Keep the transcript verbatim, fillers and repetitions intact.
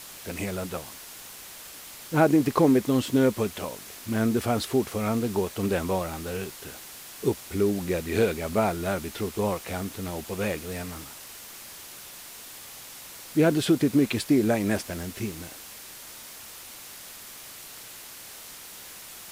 den hela dagen. Det hade inte kommit någon snö på ett tag, men det fanns fortfarande gott om den varan där ute. Upplogad i höga vallar vid trottoarkanterna och på vägrenarna. Vi hade suttit mycket stilla i nästan en timme.